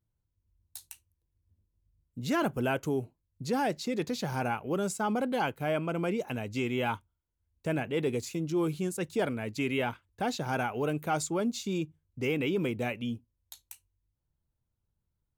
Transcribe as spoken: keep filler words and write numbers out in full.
Jihar Filato jiha ce da ta shahara wurin samar da kayan marmari a Najeriya. Tana ɗaya daga cikin jihohin tsakiyar Najeriya, ta shahara wurin kasuwanci da yanayi mai daɗi.